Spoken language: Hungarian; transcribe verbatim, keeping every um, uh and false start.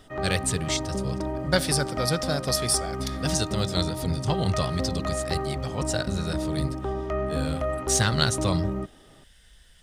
Mert egyszerűsített volt. Befizeted az ötvenet, azt visszaállt. Befizettem ötvenezer forintot havonta, amit tudok, hogy egy évben hatszázezer forint. Ö, számláztam.